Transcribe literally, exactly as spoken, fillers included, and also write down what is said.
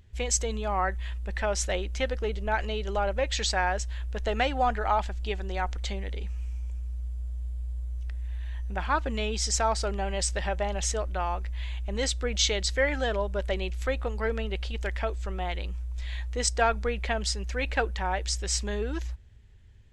fenced-in yard because they typically do not need a lot of exercise, but they may wander off if given the opportunity. The Havanese is also known as the Havana silk dog, and this breed sheds very little, but they need frequent grooming to keep their coat from matting. This dog breed comes in three coat types: the smooth,